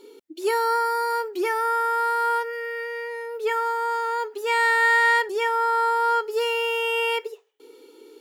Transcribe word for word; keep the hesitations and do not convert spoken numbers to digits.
Bien, bien, bien, bien, bien, bien.